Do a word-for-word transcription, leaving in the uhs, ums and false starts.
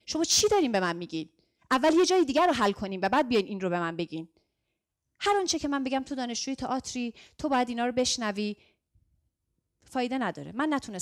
شما چی دارین به من میگین؟ اول یه جای دیگر رو حل کنیم و بعد بیاین این رو به من بگین. هر آنچه که من بگم تو دانشجوی تئاتری، تو باید اینا رو بشنوی، فایده نداره. من نتونستم